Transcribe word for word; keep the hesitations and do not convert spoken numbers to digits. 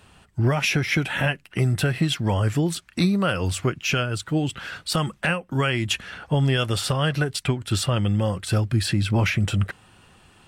Russia should hack into his rival's emails, which uh, has caused some outrage on the other side. Let's talk to Simon Marks, L B C's Washington